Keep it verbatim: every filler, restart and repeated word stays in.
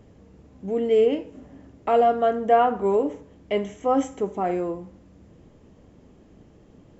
Boon Lay Allamanda Grove and First Toa Payoh